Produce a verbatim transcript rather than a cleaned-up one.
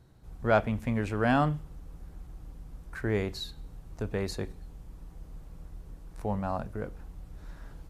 Wrapping fingers around creates the basic four mallet grip.